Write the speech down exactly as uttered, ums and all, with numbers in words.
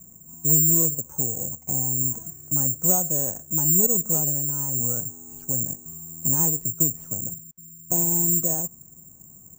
we knew of the pool, and my brother, my middle brother and I were swimmers, and I was a good swimmer. And uh,